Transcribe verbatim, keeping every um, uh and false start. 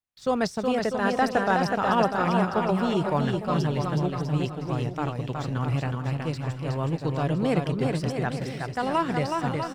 Suomessa vietetään tästä päivästä alkaen ihan koko viikon kansallista lukuviikkoa ja tarkoituksena on herättää keskustelua lukutaidon merkityksestä. Täällä Lahdessa